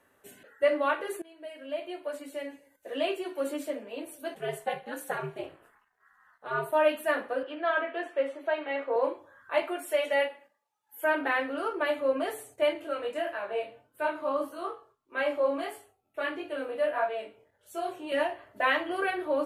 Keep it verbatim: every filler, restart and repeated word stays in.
Then what is meant by relative position? Relative position means with respect to something. Uh, for example, in order to specify my home, I could say that from Bangalore, my home is ten kilometers away. From Hosur, my home is twenty kilometers away. So here, Bangalore and Hosur